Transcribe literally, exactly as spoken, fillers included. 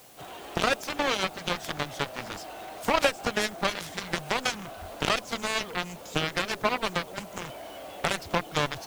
drei zu null hat die deutsche Mannschaft dieses vorletzte W M-Qualifikation gewonnen. drei zu null und äh, Gary Palmer dort unten. Alex Popp, glaube ich,